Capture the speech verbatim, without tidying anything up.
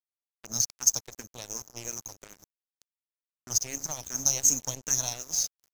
No es hasta que el empleador diga lo contrario. Nos tienen trabajando allá a cincuenta grados